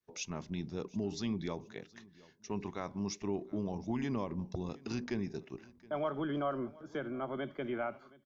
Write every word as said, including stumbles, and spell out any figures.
na Avenida Mouzinho de Albuquerque. João Trocado mostrou um orgulho enorme pela recandidatura. É um orgulho enorme ser novamente candidato.